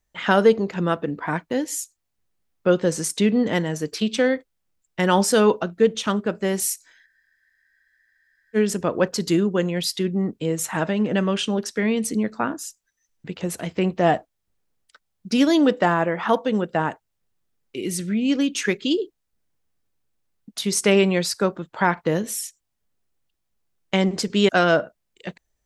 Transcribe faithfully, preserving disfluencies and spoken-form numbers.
how they can come up in practice, both as a student and as a teacher. And also a good chunk of this is about what to do when your student is having an emotional experience in your class. Because I think that dealing with that or helping with that is really tricky to stay in your scope of practice and to be a, a